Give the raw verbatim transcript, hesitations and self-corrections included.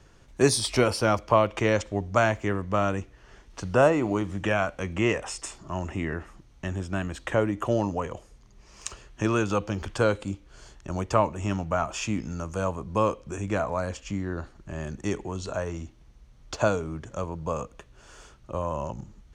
This is Strut South Podcast. We're back, everybody. Today we've got a guest on here, and his name is Cody Cornwell. He lives up in Kentucky, and we talked to him about shooting a velvet buck that he got last year, and it was a toad of a buck. Um,